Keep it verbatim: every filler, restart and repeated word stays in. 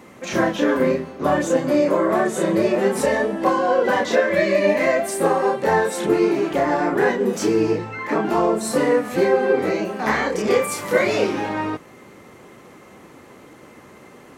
Treachery, larceny, or arson, even simple lechery, it's the best we guarantee. Compulsive viewing, and it's free.